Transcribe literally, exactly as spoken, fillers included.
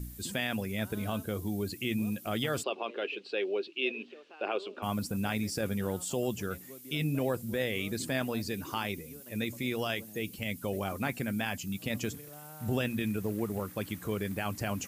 his family, Anthony Hunka, who was in, uh, Yaroslav Hunka, I should say, was in the House of Commons, the ninety-seven-year-old soldier in North Bay. This family's in hiding, and they feel like they can't go out. And I can imagine you can't just blend into the woodwork like you could in downtown